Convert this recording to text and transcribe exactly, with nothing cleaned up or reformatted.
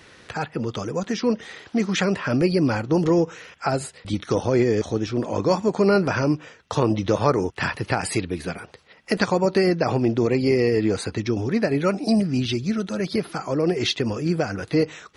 طرح مطالباتشون میکوشند همه مردم رو از دیدگاه‌های خودشون آگاه بکنند و هم کاندیداها رو تحت تأثیر بگذارند. انتخابات دهمین دوره ریاست جمهوری در ایران این ویژگی رو داره که فعالان اجتماعی و البته